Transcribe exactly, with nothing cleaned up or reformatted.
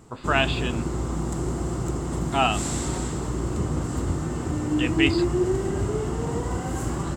refresh and um, and basically